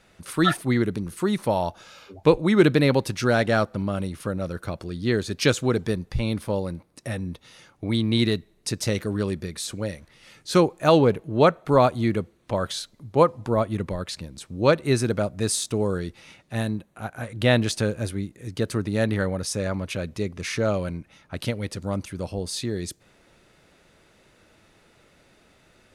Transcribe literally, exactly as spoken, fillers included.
free, we would have been free fall, but we would have been able to drag out the money for another couple of years. It just would have been painful, and, and we needed to take a really big swing. So Elwood, what brought you to Barks? What brought you to Barkskins? What is it about this story? And I, again, just to, as we get toward the end here, I want to say how much I dig the show, and I can't wait to run through the whole series.